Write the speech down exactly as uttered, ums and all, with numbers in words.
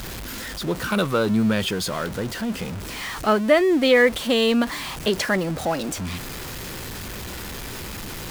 So what kind of uh, new measures are they taking? Well, then there came a turning point. Mm-hmm.